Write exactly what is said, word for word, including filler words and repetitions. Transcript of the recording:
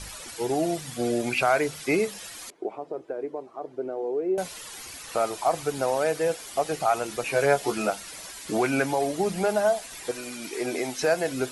حروب ومش عارف ايه، وحصل تقريبا حرب نووية. فالحرب النووية ديت قضت على البشرية كلها، واللي موجود منها ال... الإنسان اللي